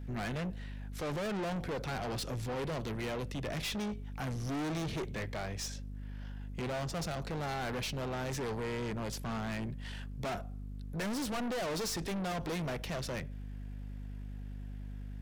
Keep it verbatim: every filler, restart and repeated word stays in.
right? And then for a very long period of time, I was avoidant of the reality that actually I really hate that guys. You know, so I was like, okay lah, I rationalize it away, you know, it's fine. But there was just one day I was just sitting down playing my cat, I was like,